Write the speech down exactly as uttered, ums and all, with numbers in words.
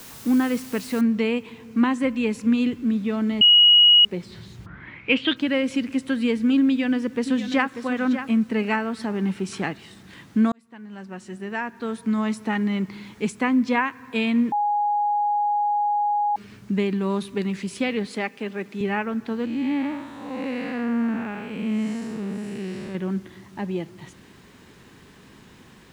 una dispersión de más de diez mil millones de pesos. Esto quiere decir que estos diez mil millones de pesos millones ya de pesos fueron ya. entregados a beneficiarios. No están en las bases de datos, no están en, están ya en de los beneficiarios, o sea que retiraron todo el fueron abiertas.